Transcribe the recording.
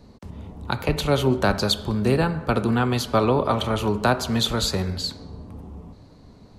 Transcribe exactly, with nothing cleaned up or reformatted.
Aquests resultats es ponderen per donar més valor als resultats més recents.